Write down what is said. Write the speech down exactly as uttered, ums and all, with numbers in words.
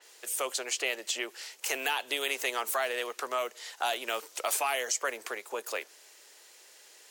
Folks understand that you cannot do anything on Friday. They would promote, uh, you know, a fire spreading pretty quickly.